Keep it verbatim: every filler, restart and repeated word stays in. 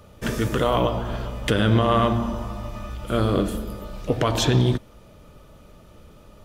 Vybral téma e, opatření